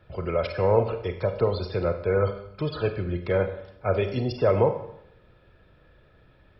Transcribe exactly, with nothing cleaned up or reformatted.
de la Chambre et quatorze sénateurs, tous républicains, avaient initialement